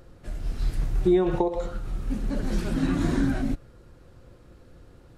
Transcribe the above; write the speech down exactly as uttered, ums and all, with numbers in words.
Имам котка.